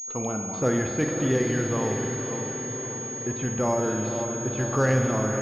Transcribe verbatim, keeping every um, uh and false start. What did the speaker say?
to win one. So you're sixty-eight years old. It's your daughter's, it's your granddaughter.